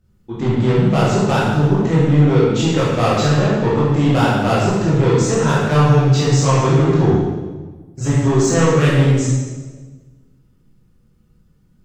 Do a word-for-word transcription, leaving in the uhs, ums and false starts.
Tìm kiếm và giúp bạn thu hút thêm lưu lượng truy cập vào trang web của công ty bạn và giúp thương hiệu xếp hạng cao hơn trên so với đối thủ. Dịch vụ ét e o Branding